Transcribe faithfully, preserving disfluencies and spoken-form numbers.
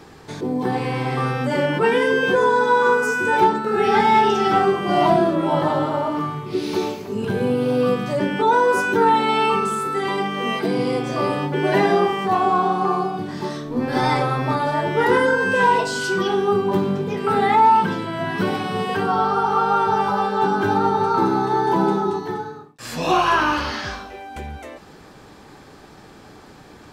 When the wind blows, the cradle will rock. If the bones breaks, the cradle will fall. Mama will get you, the cradle will fall. Wow!